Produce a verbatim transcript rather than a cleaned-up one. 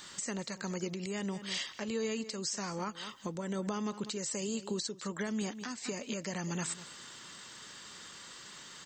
Anataka majadiliano aliyoyaita usawa wa Bwana Obama kutia sahihi kuhusu programu ya afya ya gharama nafuu.